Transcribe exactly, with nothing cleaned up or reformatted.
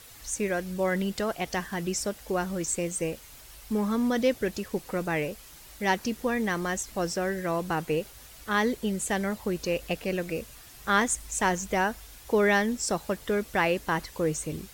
চিৰত বৰ্ণিত এটা হাদিছত কোৱা হৈছে যে মুহাম্মাদে প্ৰতি শুক্ৰবাৰে ৰাতিপুৱাৰ নামাজ ফজৰ-ৰ বাবে আল-ইনছানৰ সৈতে একেলগে আছ-ছাজদা কোৰআন ছয়সত্তৰ প্ৰায়ে পাঠ কৰিছিল।